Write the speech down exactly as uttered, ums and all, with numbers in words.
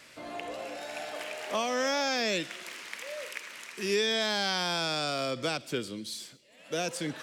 All right. Yeah, baptisms. That's incredible.